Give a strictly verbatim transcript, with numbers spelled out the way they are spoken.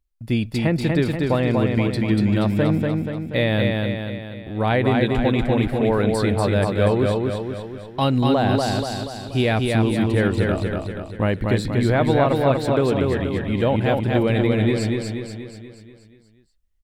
the tentative, tentative plan, plan would be to do nothing, nothing and, and ride into twenty twenty-four and see how that goes, unless he absolutely tears it up, right? Because you have a lot of flexibility here. You don't have to do anything.